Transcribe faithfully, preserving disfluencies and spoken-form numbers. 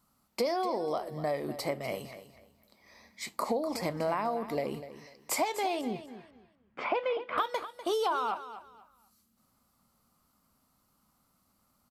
Still no Timmy. She called him loudly. Timmy! Timmy, come here!